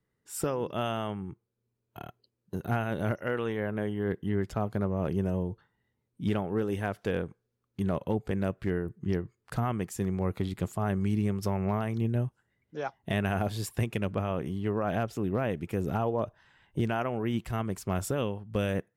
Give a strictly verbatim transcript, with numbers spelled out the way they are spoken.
So, um, uh, uh, earlier, I know you're, you were talking about, you know, you don't really have to, you know, open up your, your comics anymore because you can find mediums online, you know? Yeah. And I was just thinking about, you're right, absolutely right, because I, you know, I don't read comics myself, but